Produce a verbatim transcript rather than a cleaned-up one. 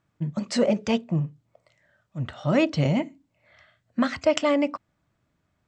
und zu entdecken. Und heute macht der kleine